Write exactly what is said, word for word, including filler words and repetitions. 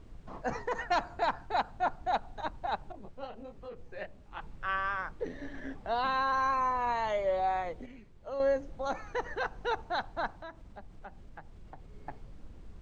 Mano do céu. Ai, ai. O espo...